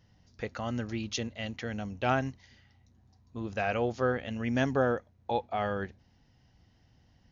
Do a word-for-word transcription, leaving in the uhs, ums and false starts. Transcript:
Pick on the region, enter, and I'm done. Move that over. And remember our